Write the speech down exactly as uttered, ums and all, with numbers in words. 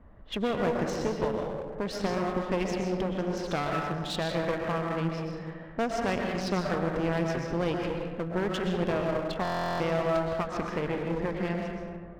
She wrote like a Sybil, her sorrowful face moved over the stars and shattered their harmonies. Last night he saw her with the eyes of Blake, a virgin widow, tall, veiled, consecrated, with her hands